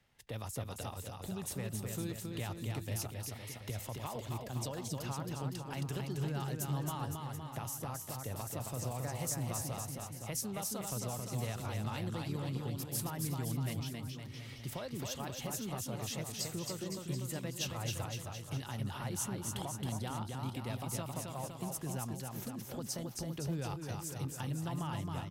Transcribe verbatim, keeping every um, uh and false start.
Der Wasserbedarf, Pools werden befüllt, Gärten gewässert. Der Verbrauch liegt an solchen Tagen rund ein Drittel höher als normal. Das sagt der Wasserversorger Hessenwasser. Hessenwasser versorgt in der Rhein-Main-Region rund zwei Millionen Menschen. Die Folgen beschreibt Hessenwasser-Geschäftsführerin Elisabeth Schreiser. In einem heißen und trockenen Jahr liege der Wasserverbrauch insgesamt fünf Prozentpunkte höher als in einem normalen Jahr.